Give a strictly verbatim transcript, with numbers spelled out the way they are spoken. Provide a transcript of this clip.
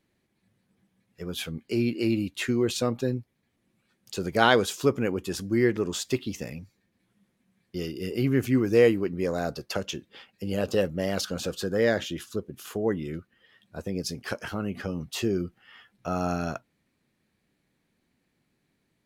It was from eight eighty-two or something. So the guy was flipping it with this weird little sticky thing. Even if you were there, you wouldn't be allowed to touch it, and you have to have masks on stuff. So they actually flip it for you. I think it's in honeycomb too. Uh,